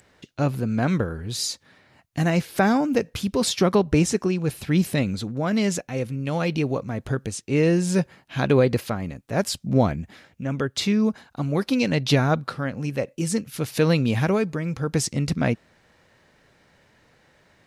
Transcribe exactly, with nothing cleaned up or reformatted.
of the members. And I found that people struggle basically with three things. One is, I have no idea what my purpose is. How do I define it? That's one. Number two, I'm working in a job currently that isn't fulfilling me. How do I bring purpose into my